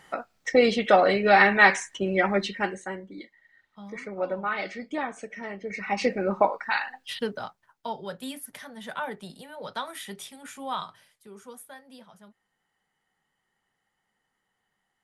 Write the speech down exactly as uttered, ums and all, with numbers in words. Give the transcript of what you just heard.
特意去找了一个 IMAX 厅，然后去看的 三 D， 就是我的妈呀，这是第二次看，就是还是很好看。是的，哦，我第一次看的是 二 D， 因为我当时听说啊，就是说 三 D 好像